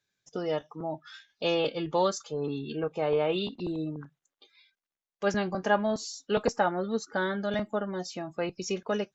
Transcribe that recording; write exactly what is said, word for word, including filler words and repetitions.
estudiar como eh, el bosque y lo que hay ahí y pues no encontramos lo que estábamos buscando, la información fue difícil